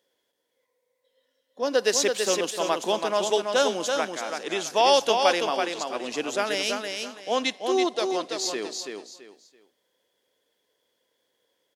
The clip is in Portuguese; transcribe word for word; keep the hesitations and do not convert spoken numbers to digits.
Quando a decepção nos toma conta, nós voltamos para casa. Eles voltam para Emaús, estavam em Jerusalém, onde tudo aconteceu.